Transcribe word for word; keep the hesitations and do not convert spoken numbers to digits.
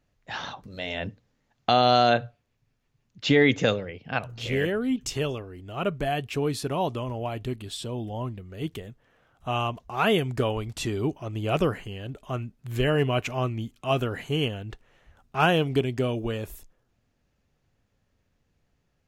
Oh man, uh, Jerry Tillery. I don't care. Jerry Tillery, not a bad choice at all. Don't know why it took you so long to make it. Um, I am going to, on the other hand, on very much on the other hand, I am going to go with